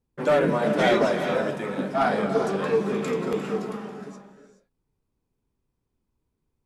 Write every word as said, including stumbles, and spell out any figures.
done in my entire life and everything that I am today.